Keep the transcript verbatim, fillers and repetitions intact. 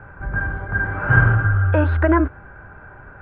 Ich bin im